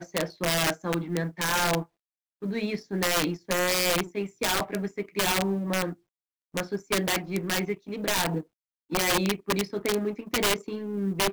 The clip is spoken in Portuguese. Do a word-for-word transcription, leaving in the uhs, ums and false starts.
acesso à saúde mental, tudo isso, né? Isso é essencial para você criar uma, uma sociedade mais equilibrada. E aí, por isso, eu tenho muito interesse em ver